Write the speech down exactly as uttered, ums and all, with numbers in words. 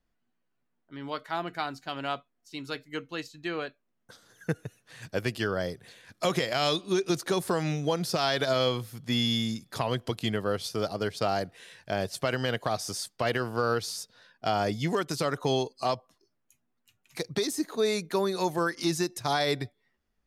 I mean, what Comic-Con's coming up? Seems like a good place to do it. I think you're right. Okay, uh, let's go from one side of the comic book universe to the other side. Uh, Spider-Man Across the Spider-Verse. Uh, you wrote this article up basically going over, is it tied